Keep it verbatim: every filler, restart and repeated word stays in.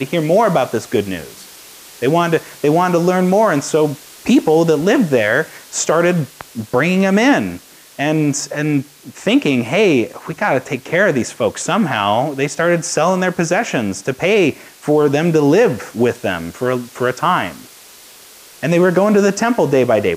to hear more about this good news. They wanted to, they wanted to learn more, and so people that lived there started bringing them in and, and thinking, hey, we got to take care of these folks somehow. They started selling their possessions to pay for them to live with them for a, for a time. And they were going to the temple day by day.